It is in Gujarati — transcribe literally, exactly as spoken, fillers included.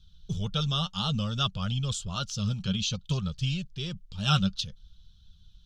હોટલમાં આ નળના પાણીનો સ્વાદ સહન કરી શકતો નથી, તે ભયાનક છે.